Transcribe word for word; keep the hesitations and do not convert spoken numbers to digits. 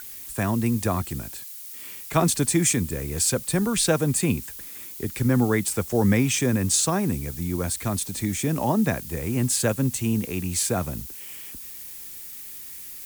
Founding Document. Constitution Day is September seventeenth. It commemorates the formation and signing of the U S Constitution on that day in seventeen eighty-seven.